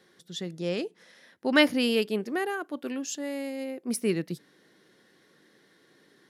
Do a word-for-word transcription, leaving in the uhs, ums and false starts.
του Σεργέη, που μέχρι εκείνη τη μέρα αποτελούσε μυστήριο.